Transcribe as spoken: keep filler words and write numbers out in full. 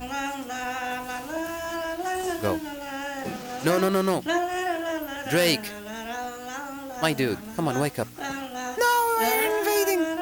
Go. No, no, no, no. Drake. My dude, come on, wake up.